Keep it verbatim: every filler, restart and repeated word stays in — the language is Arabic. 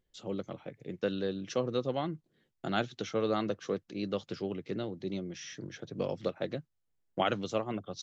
بس هقول لك على حاجه، انت ال- الشهر ده طبعا انا عارف انت الشهر ده عندك شويه ايه ضغط شغل كده، والدنيا مش مش هتبقى افضل حاجه، وعارف بصراحه انك